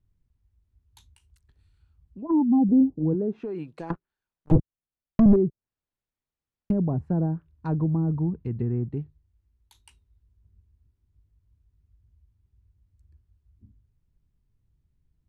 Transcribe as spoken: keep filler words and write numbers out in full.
Nwaamadi Wole Soyinka bụ onye na-eti ihe gbasara agụmagụ ederede.